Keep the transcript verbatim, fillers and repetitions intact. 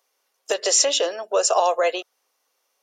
The decision was already